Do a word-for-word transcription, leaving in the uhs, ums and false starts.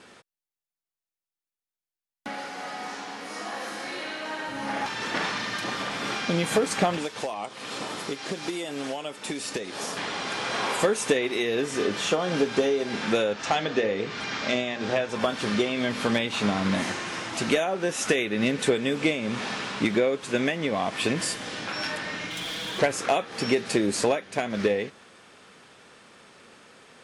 When you first come to the clock, it could be in one of two states. First state is it's showing the day and the time of day, and it has a bunch of game information on there. To get out of this state and into a new game, you go to the menu options, press up to get to select time of day,